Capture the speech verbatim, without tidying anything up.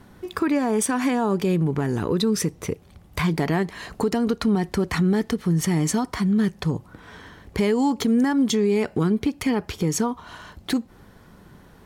코리아에서 헤어 어게인 모발라 오 종 세트, 달달한 고당도 토마토 단마토 본사에서 단마토, 배우 김남주의 원픽 테라픽에서 두